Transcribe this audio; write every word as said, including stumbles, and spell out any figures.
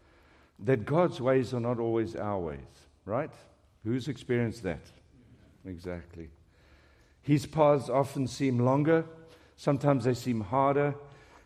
that God's ways are not always our ways, right? Who's experienced that? Exactly. His paths often seem longer. Sometimes they seem harder.